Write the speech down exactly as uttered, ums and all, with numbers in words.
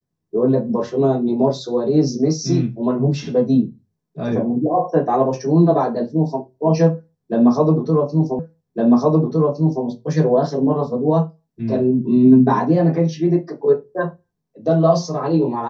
يقول لك برشلونه نيمار سواريز ميسي امم. وما لهمش بديل. انت ايوه. فاهم؟ ودي اثرت على برشلونه بعد ألفين وخمستاشر لما خدوا البطوله ألفين وخمستاشر لما خدوا البطوله ألفين وخمستاشر واخر مره خدوها. امم. كان من بعديها ما كانش فيه دكه كويسه. ده اللي اثر عليهم.